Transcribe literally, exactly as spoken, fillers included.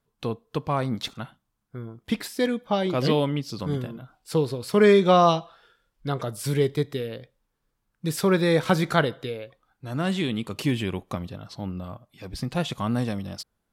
ドットパーインチかな。うん。ピクセルパーインチ。画像密度みたいな、うん。そうそう。それが、なんかずれてて、で、それで弾かれて。ななじゅうにかきゅうじゅうろくかみたいな、そんな、いや別に大して変わんないじゃんみたいな。